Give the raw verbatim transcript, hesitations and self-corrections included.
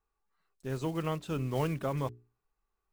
Der sogenannte neun Gamma